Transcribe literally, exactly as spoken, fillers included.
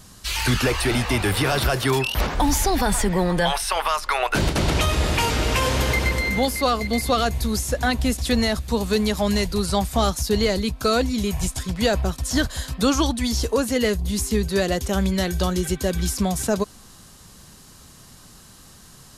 Toute l'actualité de Virage Radio en cent vingt secondes. En cent vingt secondes. Bonsoir, bonsoir à tous. Un questionnaire pour venir en aide aux enfants harcelés à l'école. Il est distribué à partir d'aujourd'hui aux élèves du C E deux à la terminale dans les établissements Savoie.